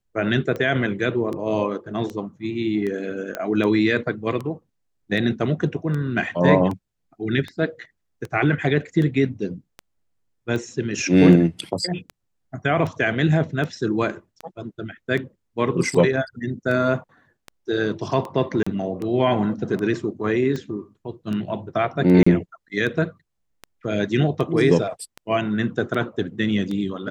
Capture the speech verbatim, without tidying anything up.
فان انت تعمل جدول اه تنظم فيه آه، اولوياتك برضو، لان انت ممكن تكون محتاج اه. او نفسك تتعلم حاجات كتير جدا، بس مش كل امم حصل. حاجة هتعرف تعملها في نفس الوقت. فانت محتاج برضو شوية بالظبط. ان انت ت- تخطط للموضوع، وان انت تدرسه كويس وتحط النقط بتاعتك ايه امم اولوياتك. فدي نقطة كويسة بالظبط. طبعا ان انت ترتب الدنيا دي، ولا